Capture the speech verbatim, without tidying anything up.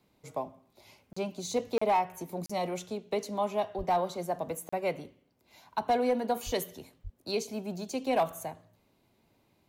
służbą. Dzięki szybkiej reakcji funkcjonariuszki być może udało się zapobiec tragedii. Apelujemy do wszystkich. Jeśli widzicie kierowcę,